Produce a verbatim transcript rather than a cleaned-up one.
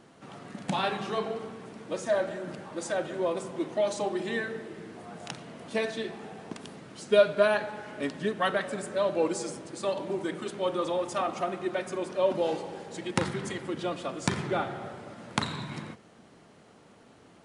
Body dribble. Let's have you, let's have you, uh, let's do a crossover here. Catch it, step back, and get right back to this elbow. This is it's a move that Chris Paul does all the time, trying to get back to those elbows so you get those fifteen foot jump shots. Let's see if you got it.